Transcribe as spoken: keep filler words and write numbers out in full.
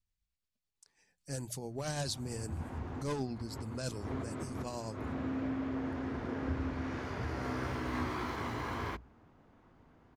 And for wise men, gold is the metal that evolved.